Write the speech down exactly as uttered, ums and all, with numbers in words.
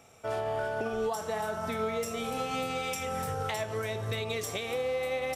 What else do you need? Everything is here.